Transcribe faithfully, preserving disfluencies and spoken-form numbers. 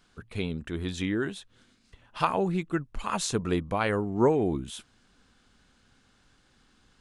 came to his ears, how he could possibly buy a rose.